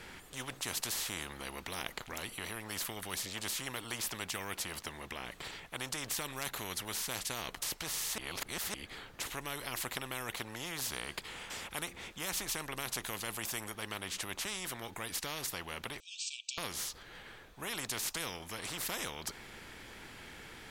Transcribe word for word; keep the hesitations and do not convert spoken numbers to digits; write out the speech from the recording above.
you would just assume they were black, right? You're hearing these four voices, you'd assume at least the majority of them were black. And indeed, Sun Records was set up specifically to promote African-American music. And it, yes, it's emblematic of everything that they managed to achieve and what great stars they were, but it does really distill that he failed.